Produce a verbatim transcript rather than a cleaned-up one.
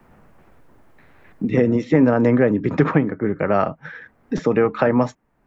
で、にせんななねんぐらいにビットコインが来るから、で、それを買います